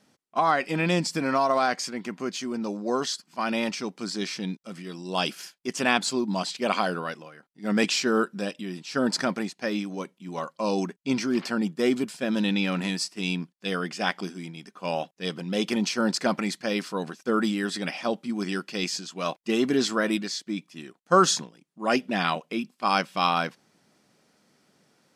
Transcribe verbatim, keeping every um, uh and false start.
All right, in an instant, an auto accident can put you in the worst financial position of your life. It's an absolute must. You got to hire the right lawyer. You're going to make sure that your insurance companies pay you what you are owed. Injury attorney David Feminini and his team, they are exactly who you need to call. They have been making insurance companies pay for over thirty years. They're going to help you with your case as well. David is ready to speak to you personally right now, eight five five